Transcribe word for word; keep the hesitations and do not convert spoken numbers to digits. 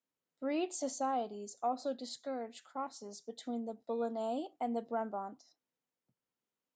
Breed societies also discourage crosses between the Boulonnais and the Brabant.